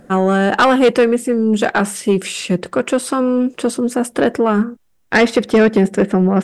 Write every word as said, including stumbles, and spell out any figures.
Ale, ale hej, to je myslím, že asi všetko, čo som, čo som sa stretla. A ešte v tehotenstve som bola